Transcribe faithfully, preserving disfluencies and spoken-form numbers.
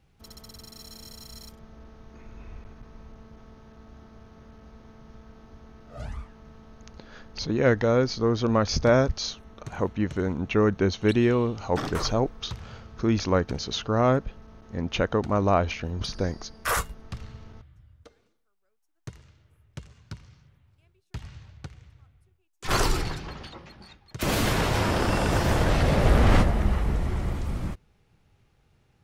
So yeah guys, those are my stats. I hope you've enjoyed this video. Hope this helps. Please like and subscribe, and check out my live streams. Thanks.